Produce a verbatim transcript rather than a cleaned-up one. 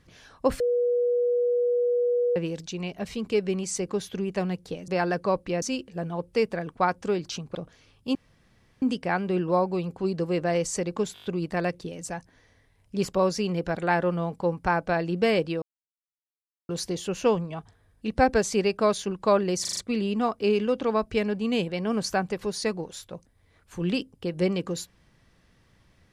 Offrì Vergine affinché venisse costruita una chiesa alla coppia sì la notte tra il quattro e il cinque, indicando il luogo in cui doveva essere costruita la chiesa. Gli sposi ne parlarono con Papa Liberio, lo stesso sogno. Il Papa si recò sul Colle Esquilino e lo trovò pieno di neve, nonostante fosse agosto. Fu lì che venne costruito